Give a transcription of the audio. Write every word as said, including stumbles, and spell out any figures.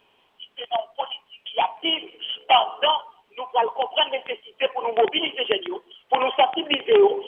c'est une politique qui active. Pendant, nous allons comprendre la nécessité pour nous mobiliser les jeunes, pour nous sensibiliser,